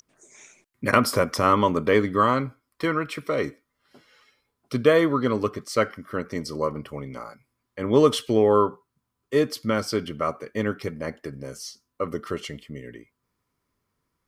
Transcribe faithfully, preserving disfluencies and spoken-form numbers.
Now it's that time on the Daily Grind to enrich your faith. Today we're going to look at Second Corinthians eleven twenty-nine, and we'll explore its message about the interconnectedness of the Christian community.